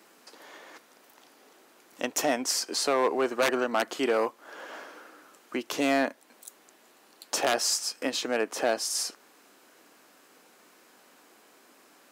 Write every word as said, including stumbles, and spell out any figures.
intense. So with regular Mockito, we can't test instrumented tests